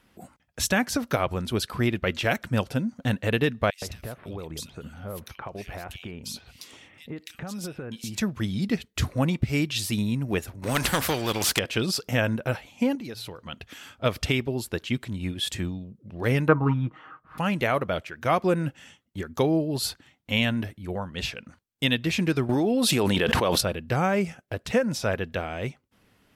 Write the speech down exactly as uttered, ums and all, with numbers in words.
Stacks of Goblins was created by Jack Milton and edited by Steph Williamson of Cobblepath Games. It comes as an easy to read twenty-page zine with wonderful little sketches and a handy assortment of tables that you can use to randomly find out about your goblin, your goals, and your mission. In addition to the rules, you'll need a twelve-sided die, a ten-sided die,